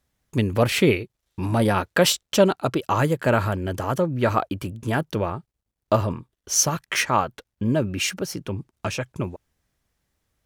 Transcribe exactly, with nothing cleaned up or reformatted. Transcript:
अस्मिन् वर्षे मया कश्चन अपि आयकरः न दातव्यः इति ज्ञात्वा अहं साक्षात् न विश्वसितुम् अशक्नुवम्।